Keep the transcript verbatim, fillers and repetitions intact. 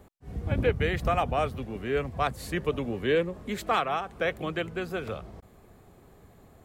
O M D B está na base do governo, participa do governo e estará até quando ele desejar.